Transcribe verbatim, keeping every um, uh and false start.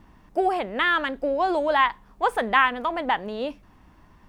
กูเห็นหน้ามันกูก็รู้แล้วว่าสันดานมันต้องเป็นแบบนี้